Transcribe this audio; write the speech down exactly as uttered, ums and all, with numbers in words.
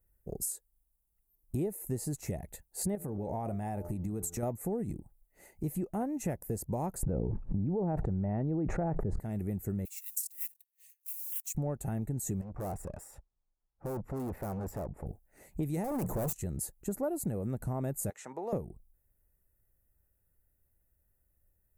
If this is checked, Sniffer will automatically do its job for you. If you uncheck this box, though, you will have to manually track this kind of information instead. A much more time-consuming process. Hopefully you found this helpful. If you have any questions, just let us know in the comments section below.